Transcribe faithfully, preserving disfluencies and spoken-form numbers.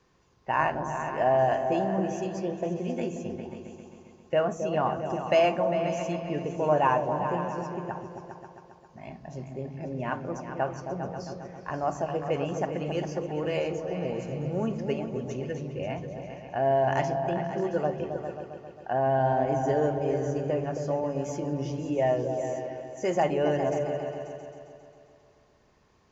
Tá, nos hã, tem municípios que está em trinta e cinco. Então assim, ó, tu pega um município de Colorado, não temos hospital, né, a gente tem que caminhar para o Hospital de Espumoso. A nossa referência a primeiro socorro é Espumoso, muito bem atendido a gente é, uh, a gente tem tudo lá dentro, uh, exames, internações, cirurgias, cesarianas,